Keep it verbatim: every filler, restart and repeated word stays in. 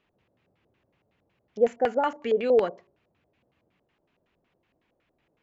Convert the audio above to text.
Я сказал вперед!